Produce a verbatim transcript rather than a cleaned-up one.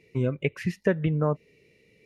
existed in North